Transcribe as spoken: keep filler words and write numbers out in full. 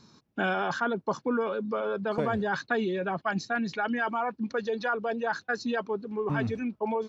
خلک په خپل دغه باندې اخته دي. د افغانستان اسلامي امارت په جنجال باندې اخته سي یا په مهاجرین په موضوع